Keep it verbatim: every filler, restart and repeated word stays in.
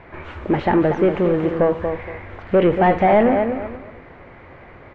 Mashamba zetu ziko very fertile.